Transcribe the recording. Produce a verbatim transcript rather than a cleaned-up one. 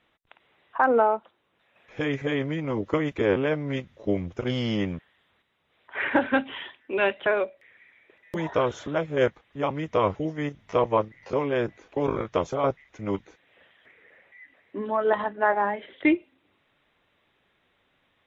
Hallå? Hei hei, minun kaikkein lemmikkum Triin. No ciao. Mitäs läheb ja mitä huvittavat olet korda saatnud? Mul läheb väga hästi.